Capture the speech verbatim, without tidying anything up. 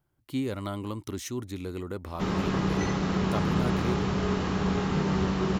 ഇടുക്കി, എറണാകുളം, തൃശൂർ ജില്ലകളുടെ ഭാഗങ്ങളിലൂടെയും തമിഴ്നാട്ടിലെ